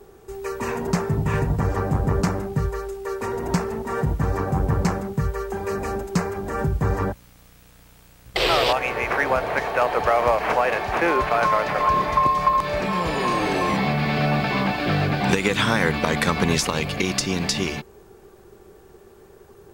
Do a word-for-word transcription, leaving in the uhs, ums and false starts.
Long Easy three one six Delta Bravo, flight at two five North Carolina. They get hired by companies like A T and T.